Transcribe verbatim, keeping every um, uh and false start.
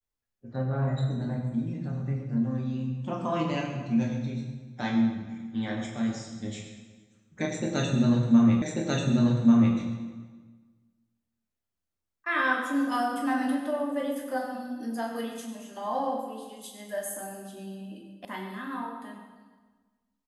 Eu estava estudando aqui, eu estava pensando em trocar uma ideia contigo, a gente está em, em áreas parecidas. O que é que você está estudando ultimamente? O que é que você está estudando ultimamente? Ah, ultim- ah, ultimamente eu estou verificando uns algoritmos novos de utilização de tá em alta.